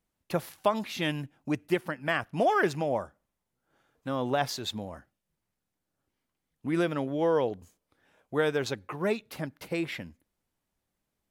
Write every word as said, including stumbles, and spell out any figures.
to function with different math. More is more. No, less is more. We live in a world where there's a great temptation